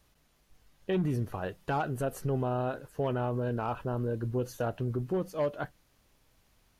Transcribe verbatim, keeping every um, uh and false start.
In diesem Fall Datensatznummer, Vorname, Nachname, Geburtsdatum, Geburtsort,